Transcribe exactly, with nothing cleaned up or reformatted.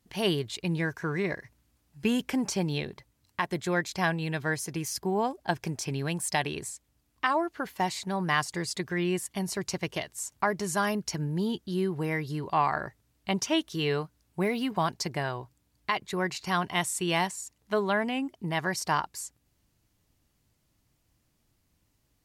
page in your career. Be continued at the Georgetown University School of Continuing Studies. Our professional master's degrees and certificates are designed to meet you where you are and take you where you want to go. At Georgetown S C S, the learning never stops.